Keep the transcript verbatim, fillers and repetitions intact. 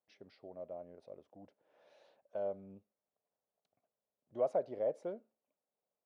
Schirmschoner, Daniel, ist alles gut. Ähm, du hast halt die Rätsel